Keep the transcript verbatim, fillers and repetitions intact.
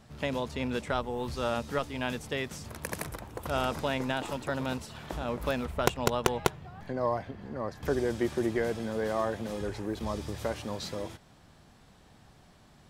Paintball team that travels uh, throughout the United States, uh, playing national tournaments. Uh, we play on the professional level. You know, I, you know, I figured it'd be pretty good. You know, they are. You know, there's a reason why they're professionals. So.